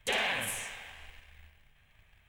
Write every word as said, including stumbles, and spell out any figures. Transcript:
Dance!